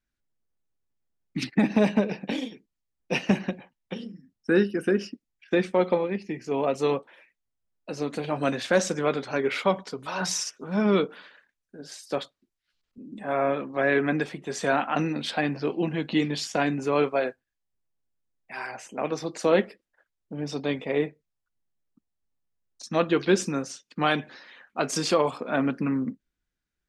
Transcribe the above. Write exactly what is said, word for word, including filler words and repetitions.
Sehe ich, sehe ich, sehe ich vollkommen richtig so. Also, also durch auch meine Schwester, die war total geschockt. So, was? Äh, Das ist doch, ja, weil im Endeffekt das ja anscheinend so unhygienisch sein soll, weil, ja, es ist lauter so Zeug. Und ich mir so denke, hey, it's not your business. Ich meine, als ich auch äh, mit einem